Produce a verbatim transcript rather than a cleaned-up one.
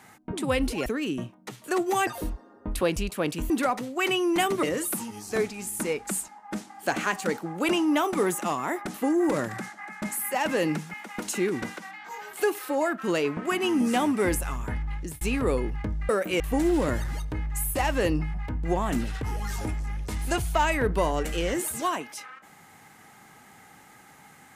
twenty-three. The one. twenty twenty. Drop winning number is thirty-six. The hat-trick winning numbers are four, seven, two. The four-play winning numbers are zero, or four, seven, one. The fireball is white.